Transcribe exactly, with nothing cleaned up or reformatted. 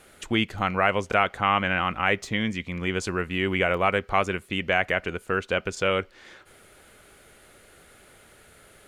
week on Rivals dot com and on iTunes. You can leave us a review. We got a lot of positive feedback after the first episode.